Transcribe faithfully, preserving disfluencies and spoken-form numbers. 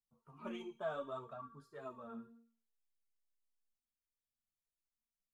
Pemerintah bang, kampusnya bang.